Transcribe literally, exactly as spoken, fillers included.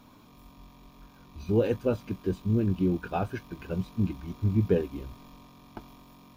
So etwas gibt es nur in geografisch begrenzten Gebieten wie Belgien.